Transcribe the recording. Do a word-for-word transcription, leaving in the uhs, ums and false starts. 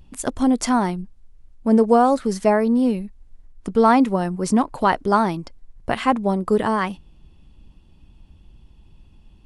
Once upon a time, when the world was very new, the blind worm was not quite blind, but had one good eye.